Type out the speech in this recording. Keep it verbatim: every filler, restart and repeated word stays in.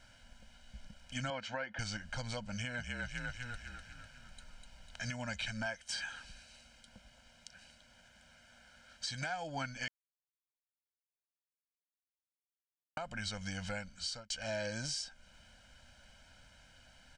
You know it's right because it comes up in here, here, here, here, here. And you want to connect. See, now when it properties of the event, such as